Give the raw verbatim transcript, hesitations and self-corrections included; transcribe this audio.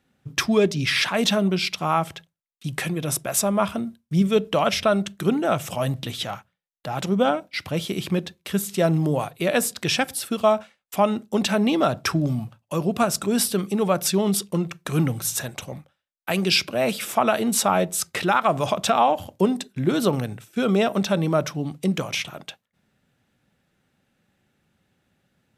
Kultur, die Scheitern bestraft. Wie können wir das besser machen? Wie wird Deutschland gründerfreundlicher? Darüber spreche ich mit Christian Mohr. Er ist Geschäftsführer von Unternehmertum, Europas größtem Innovations- und Gründungszentrum. Ein Gespräch voller Insights, klarer Worte auch und Lösungen für mehr Unternehmertum in Deutschland.